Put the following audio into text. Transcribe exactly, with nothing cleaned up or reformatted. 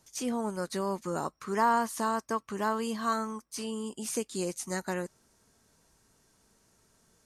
地方の上部はプラーサート・プラウィハンチン遺跡へつながる。